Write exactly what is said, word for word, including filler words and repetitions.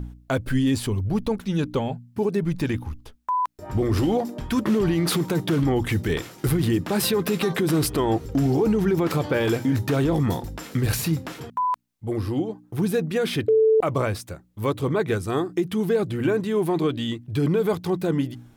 Appuyez sur le bouton clignotant pour débuter l'écoute. Bonjour, toutes nos lignes sont actuellement occupées. Veuillez patienter quelques instants ou renouveler votre appel ultérieurement. Merci. Bonjour, vous êtes bien chez à Brest. Votre magasin est ouvert du lundi au vendredi de neuf heures trente à midi.